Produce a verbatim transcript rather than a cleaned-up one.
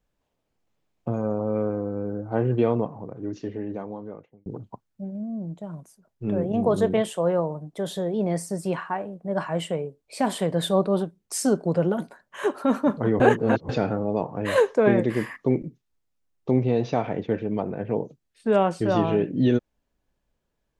呃，还是比较暖和的，尤其是阳光比较充足的话。嗯，这样子。对，嗯英国这边嗯嗯，所有就是一年四季海那个海水下水的时候都是刺骨的冷。哎呦，呃，我想象得到，哎呀，这个对，这个冬冬天下海确实蛮难受的，是啊，是尤其啊，是阴